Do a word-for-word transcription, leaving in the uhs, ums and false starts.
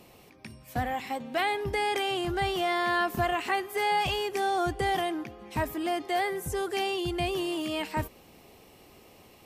فرحة بندريميا فرحة زائد ودرن حفلة سقيني حفلة